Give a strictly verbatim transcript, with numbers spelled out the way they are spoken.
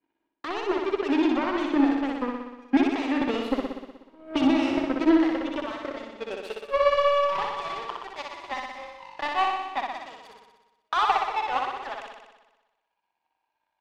അയാൾ മറ്റൊരു പെണ്ണിനെ വിവാഹം കഴിക്കുന്ന ഉറപ്പായപ്പോ നിനക്ക് അയാളോട് ദേഷ്യം. പിന്നെ അയാളുടെ കുറ്റങ്ങൾ കണ്ടെത്തിക്കുക മാത്രമല്ല നിന്റെ ലക്ഷ്യം.